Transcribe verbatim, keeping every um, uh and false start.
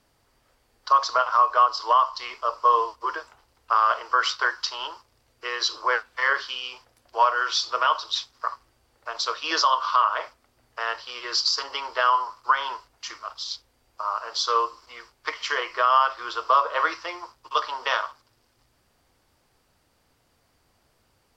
talks about how God's lofty abode uh, in verse thirteen is where he waters the mountains from. And so he is on high, and he is sending down rain to us. Uh, and so you picture a God who is above everything looking down.